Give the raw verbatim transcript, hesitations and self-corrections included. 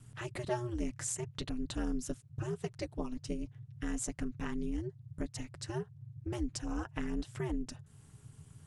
I could only accept it on terms of perfect equality as a companion, protector, mentor, and friend.